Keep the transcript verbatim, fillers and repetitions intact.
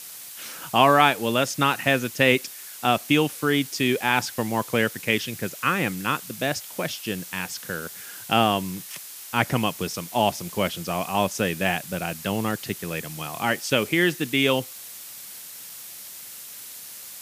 All right. Well, let's not hesitate. Uh, feel free to ask for more clarification because I am not the best question asker. Um, I come up with some awesome questions. I'll, I'll say that, but I don't articulate them well. All right. So here's the deal.